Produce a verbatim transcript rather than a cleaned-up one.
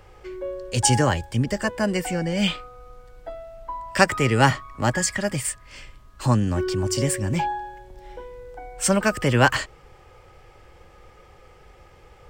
一度は行ってみたかったんですよね。カクテルは私からです。ほんの気持ちですがね。そのカクテルは